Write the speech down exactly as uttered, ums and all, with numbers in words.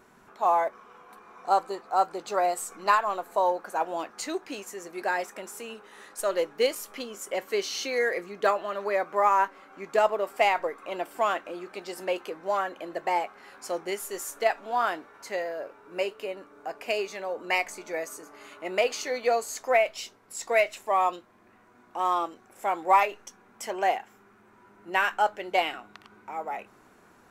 part of the of the dress, not on a fold, because I want two pieces, if you guys can see, so that this piece, if it's sheer, if you don't want to wear a bra, you double the fabric in the front and you can just make it one in the back. So this is step one to making occasional maxi dresses. And make sure you'll scratch scratch from um from right to left, not up and down. All right.